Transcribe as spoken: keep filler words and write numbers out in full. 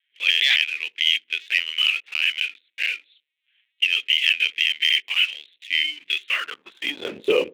Like, yeah. And it'll be the same amount of time as, as, you know, the end of the N B A Finals to the start of the season. So